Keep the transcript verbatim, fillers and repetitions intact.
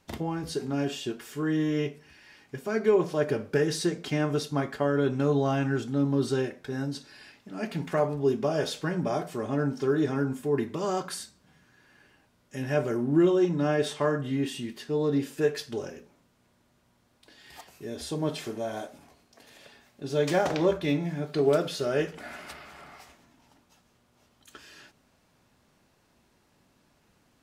points at knife ship free. If I go with like a basic canvas micarta, no liners, no mosaic pins, you know, I can probably buy a Springbok for one thirty, one forty bucks and have a really nice hard use utility fixed blade. Yeah, so much for that. As I got looking at the website,